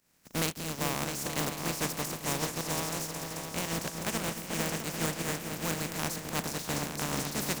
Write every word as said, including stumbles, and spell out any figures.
making laws, and the police are supposed to follow the laws. And I don't know if, you know, if you were here when we passed Proposition um, two fifty.